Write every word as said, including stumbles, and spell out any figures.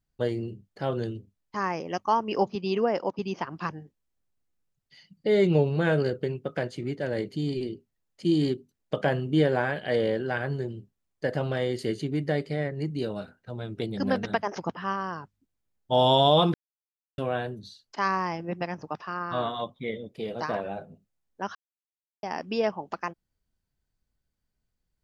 มาอีกเท่านึงใช่แล้วก็มี โอ พี ดี ด้วย โอ พี ดี สามพันเอ้งงมากเลยเป็นประกันชีวิตอะไรที่ที่ประกันเบี้ยล้านไอ้ล้านหนึ่งแต่ทำไมเสียชีวิตได้แค่นิดเดียวอ่ะทำไมมันเป็นอคืย่างนั้นอ่ะอมันเป็นประกันสุขภาพอ๋อ insurance ใช่เป็นประกันสุขภาอ๋อพโอเคโอเคเข้าจ้ะใจแล้วแล้วเนี่ยเบี้ยของประกัน